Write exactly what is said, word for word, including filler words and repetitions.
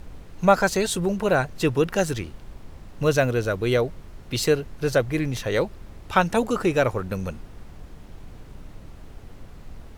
माखासे सुबुंफोरा जोबोद गाज्रि। मोजां रोजाबैयाव बिसोर रोजाबगिरिनि सायाव फानथाव गोखै गारहरदोंमोन।